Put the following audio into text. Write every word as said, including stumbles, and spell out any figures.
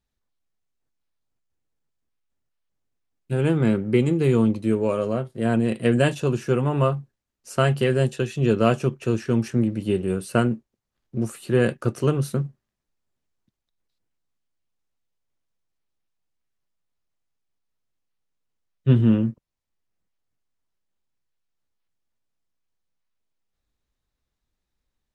Öyle mi? Benim de yoğun gidiyor bu aralar. Yani evden çalışıyorum ama sanki evden çalışınca daha çok çalışıyormuşum gibi geliyor. Sen bu fikre katılır mısın? Hı hı.